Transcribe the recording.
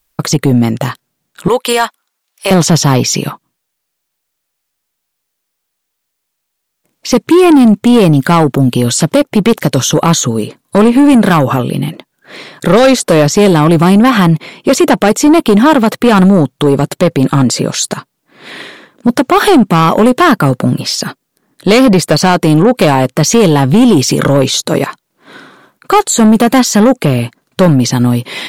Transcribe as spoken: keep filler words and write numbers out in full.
kaksikymmentä. Lukija Elsa Saisio. Se pienen pieni kaupunki, jossa Peppi Pitkätossu asui, oli hyvin rauhallinen. Roistoja siellä oli vain vähän, ja sitä paitsi nekin harvat pian muuttuivat Pepin ansiosta. Mutta pahempaa oli pääkaupungissa. Lehdistä saatiin lukea, että siellä vilisi roistoja. Katso, mitä tässä lukee, Tommi sanoi,